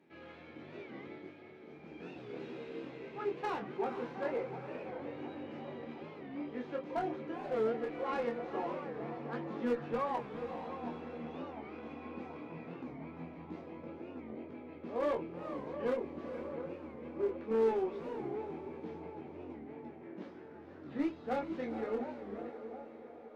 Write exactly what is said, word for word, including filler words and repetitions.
Twenty times what to say. You're supposed to turn the clients on. That's your job. Oh, you. We're closed. Keep touching you.